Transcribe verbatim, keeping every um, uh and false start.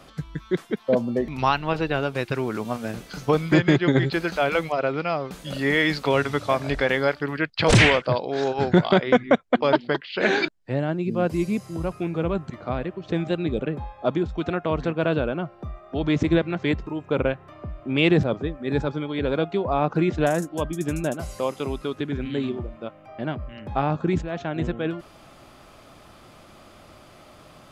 मानवा से ज्यादा बेहतर बोलूंगा मैं। बंदे ने जो पीछे से डायलॉग मारा था ना, ये इस गॉड पे काम नहीं करेगा, फिर मुझे छप हुआ था। ओह भाई परफेक्शन। हैरानी की बात ये कि पूरा खून खराबा दिखा रहे, कुछ सेंसर नहीं कर रहे। अभी उसको इतना टॉर्चर करा जा रहा है ना, वो बेसिकली अपना फेथ प्रूव कर रहा है। मेरे हिसाब से मेरे हिसाब से मेरे को ये लग रहा है कि वो आखिरी स्लैश, वो अभी भी जिंदा है ना, टॉर्चर होते होते भी जिंदा ही है वो बंदा, है ना। आखिरी स्लैश आने से पहले